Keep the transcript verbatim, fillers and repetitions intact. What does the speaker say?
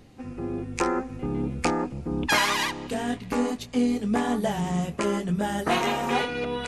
Got to get you into my life, into my life.